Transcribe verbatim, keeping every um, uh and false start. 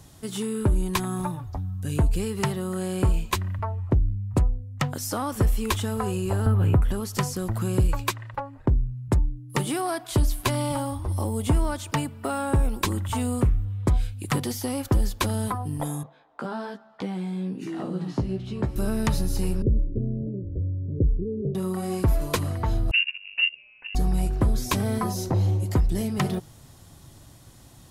You, you know, but you gave it away. I saw the future with you, but you closed it so quick. Would you watch us fail, or would you watch me burn? Would you? You could've saved us, but no. Goddamn you, I would've saved you first and saved me away for. Don't make no sense. You can blame it on